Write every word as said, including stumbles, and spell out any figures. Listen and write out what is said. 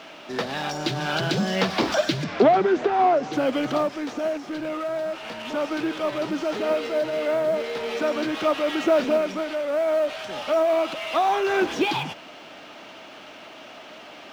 What is that? seventy cup percent for the red. seventy cup percent for the red. seventy cup percent for the red. All it.